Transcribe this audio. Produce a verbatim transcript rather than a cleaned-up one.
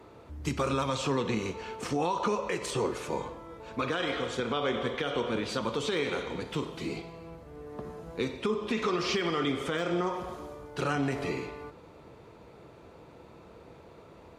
Ti parlava solo di fuoco e zolfo. Magari conservava il peccato per il sabato sera, come tutti. E tutti conoscevano l'inferno tranne te.